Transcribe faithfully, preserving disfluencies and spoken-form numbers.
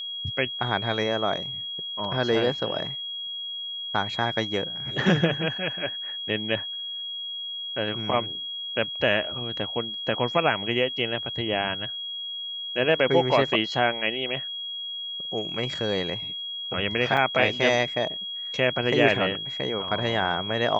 ไปอาหารทะเลอร่อยอ๋อทะเลใช่ใช่ ก็สวยต่างชาติก็เยอะ เน้นนะแต่อืมความแต่แต่เออแต่คนแต่คนฝรั่งมันก็เยอะจริงนะพัทยานะแล้วได้ไปพวกเฮ้ยไม่ใช่ฝเกาะสีชังไงนี่ไหมโอ้ไม่เคยเลยผมอ๋อยังไม่ได้แค่ข้ามไปไปแค่ยังแค่แค่พัทแค่อยู่แถวยาเลยแค่อยู่อ๋อพัทยาไม่ได้ออก